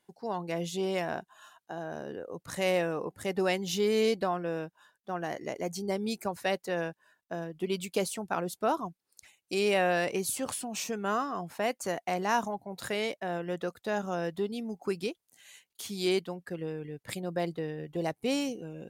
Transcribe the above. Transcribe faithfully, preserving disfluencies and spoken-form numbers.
beaucoup engagée euh, euh, auprès, euh, auprès d'O N G, dans, le, dans la, la, la dynamique en fait, euh, euh, de l'éducation par le sport. Et, euh, et sur son chemin, en fait, elle a rencontré euh, le docteur euh, Denis Mukwege, qui est donc le, le prix Nobel de, de la paix, euh,